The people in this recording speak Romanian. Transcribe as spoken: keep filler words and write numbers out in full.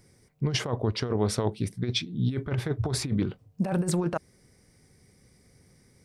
nu-și fac o ciorbă sau o chestie. Deci e perfect posibil. Dar dezvolta